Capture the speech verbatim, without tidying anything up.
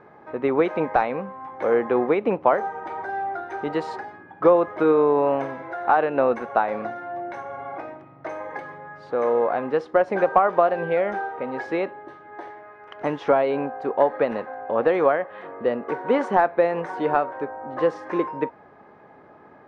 the waiting time or the waiting part, you just go to, I don't know the time. So I'm just pressing the power button here. Can you see it? I'm trying to open it. Oh, there you are. Then if this happens, you have to just click the